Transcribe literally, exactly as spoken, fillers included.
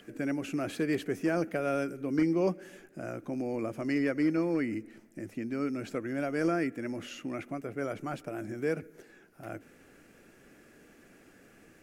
Tenemos una serie especial cada domingo, uh, como la familia vino y encendió nuestra primera vela y tenemos unas cuantas velas más para encender. Uh,